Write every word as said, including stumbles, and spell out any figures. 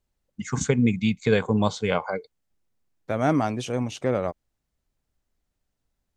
نشوف فيلم جديد كده يكون مصري او حاجه. تمام، ما عنديش اي مشكله.